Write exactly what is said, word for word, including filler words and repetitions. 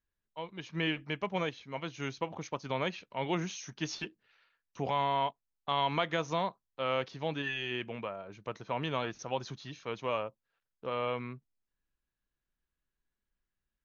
Oh, mais, je- mais, mais pas pour Nike. Mais en fait, je sais pas pourquoi je suis parti dans Nike. En gros, juste, je suis caissier pour un, un magasin euh, qui vend des... Bon, bah, je vais pas te le faire en mille, hein, et savoir des soutifs, euh, tu vois. Euh,